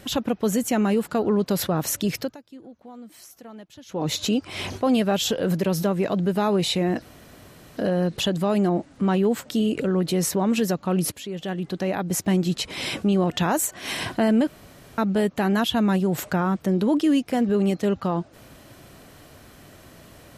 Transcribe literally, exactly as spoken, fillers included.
Nasza propozycja Majówka u Lutosławskich to taki ukłon w stronę przeszłości, ponieważ w Drozdowie odbywały się przed wojną majówki, ludzie z Łomży, z okolic przyjeżdżali tutaj, aby spędzić miło czas. My, aby ta nasza majówka, ten długi weekend był nie tylko